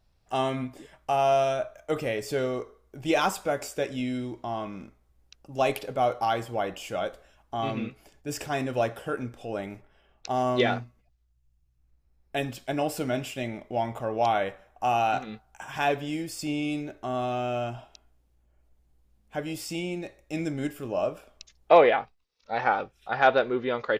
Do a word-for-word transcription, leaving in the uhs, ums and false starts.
Um, uh, okay, so the aspects that you um, liked about Eyes Wide Shut, um, mm-hmm. this kind of like curtain pulling, um, yeah, and and also mentioning Wong Kar-wai. Uh, mm-hmm. Have you seen uh, Have you seen In the Mood for Love? Oh yeah, I have. I have that movie on Criterion.